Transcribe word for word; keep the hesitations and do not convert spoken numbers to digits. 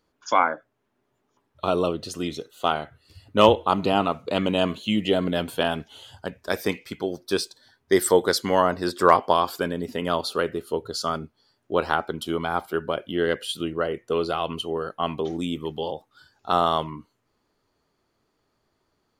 Fire. I love it. Just leaves it. Fire. No, I'm down. I'm Eminem, huge Eminem fan. I, I think people just, they focus more on his drop-off than anything else, right? They focus on what happened to him after, but you're absolutely right. Those albums were unbelievable. Um,